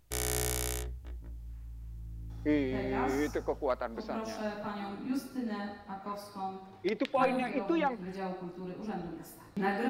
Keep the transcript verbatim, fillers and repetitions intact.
Itu kekuatan besarnya. Panią Justynę Makowską, itu poinnya, itu yang